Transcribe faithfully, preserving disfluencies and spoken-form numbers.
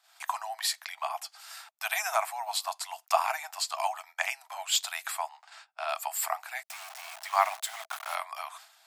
economische klimaat. De reden daarvoor was dat Lotharingen, dat is de oude mijnbouwstreek van, uh, van Frankrijk, die, die, die waren natuurlijk uh,